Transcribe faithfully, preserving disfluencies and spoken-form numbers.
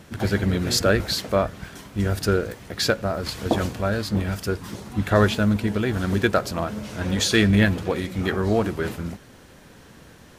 because there can be mistakes, but you have to accept that as, as young players, and you have to encourage them and keep believing. And we did that tonight, and you see in the end what you can get rewarded with. And